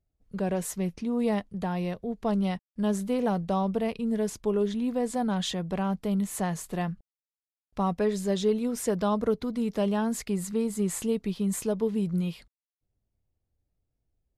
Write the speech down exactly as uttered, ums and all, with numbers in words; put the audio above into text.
Ga razsvetljuje, daje upanje, nas dela dobre in razpoložljive za naše brate in sestre. Papež zaželi vse dobro tudi italijanski zvezi slepih in slabovidnih.